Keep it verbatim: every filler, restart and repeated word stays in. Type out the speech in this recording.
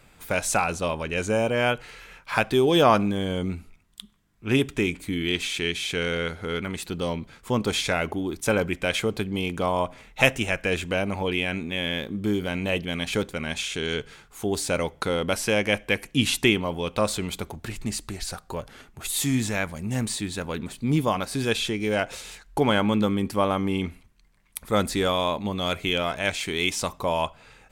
fel százzal vagy ezerrel, hát ő olyan ö, léptékű és, és ö, nem is tudom, fontosságú celebritás volt, hogy még a heti hetesben, ahol ilyen ö, bőven negyvenes, ötvenes ö, fószerok ö, beszélgettek, is téma volt az, hogy most akkor Britney Spears akkor most szűze, vagy nem szűze, vagy most mi van a szűzességével. Komolyan mondom, mint valami francia monarchia első éjszaka